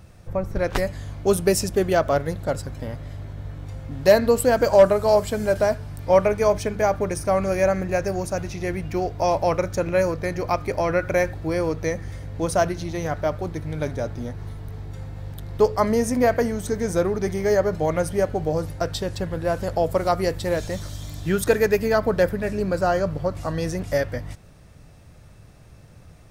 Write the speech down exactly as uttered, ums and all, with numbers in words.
Offers रहते हैं, उस बेसिस पे भी आप अर्निंग कर सकते हैं। देन दोस्तों यहाँ पे ऑर्डर का ऑप्शन रहता है। ऑर्डर के ऑप्शन पे आपको डिस्काउंट वगैरह मिल जाते हैं, वो सारी चीज़ें भी जो ऑर्डर चल रहे होते हैं, जो आपके ऑर्डर ट्रैक हुए होते हैं, वो सारी चीज़ें यहाँ पे आपको दिखने लग जाती हैं। तो अमेजिंग ऐप है, यूज़ करके ज़रूर देखिएगा। यहाँ पे बोनस भी आपको बहुत अच्छे अच्छे मिल जाते हैं, ऑफर काफ़ी अच्छे रहते हैं, यूज़ करके देखिएगा, आपको डेफिनेटली मज़ा आएगा। बहुत अमेजिंग ऐप है।